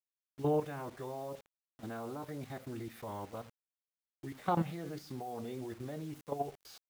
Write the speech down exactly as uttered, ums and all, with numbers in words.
Lord our God and our loving Heavenly Father, we come here this morning with many thoughts